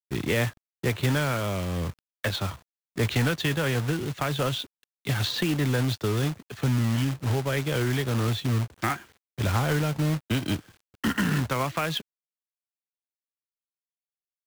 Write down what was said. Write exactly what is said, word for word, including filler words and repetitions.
ja, jeg kender, altså, jeg kender til det, og jeg ved faktisk også, jeg har set et eller andet sted, ikke, for nylig. Jeg håber ikke, jeg ødelægger noget, Simon. Nej. Eller har jeg ødelagt noget? Mm-mm. Der var faktisk